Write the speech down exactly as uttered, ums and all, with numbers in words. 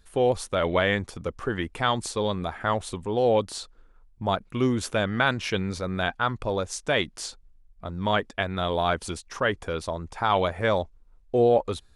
force their way into the Privy Council and the House of Lords, might lose their mansions and their ample estates, and might end their lives as traitors on Tower Hill, or as